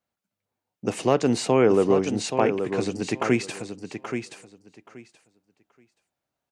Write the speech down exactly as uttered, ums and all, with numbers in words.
The flood and soil erosion spiked because of the decreased